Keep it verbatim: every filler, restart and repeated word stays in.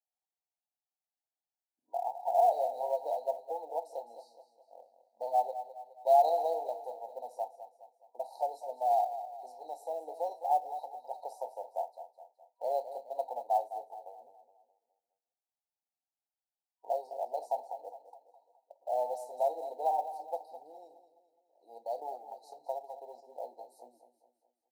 اه يعني هو ده ده بيكون الوكسه المش ده يعني ده يعني لا يمكن ربنا يسامحه بس خالص لما كسبنا السنه اللي فاتت قعد ياخد الضغط الصفر بتاعته هي كنا كنا عايزين الله الله يسامحه آه بس اللعيب اللي بيلعب في الباك يمين بقاله ماتشين ثلاثه كده جديد قوي ده